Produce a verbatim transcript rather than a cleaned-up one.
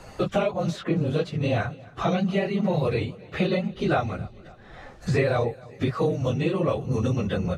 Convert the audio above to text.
Uttara on screen नुजाथिनाया फालांगियारि महरै फेलें किलामोन, जेराव बिखौ मोननै रलाव नुनो मोनदोंमोन।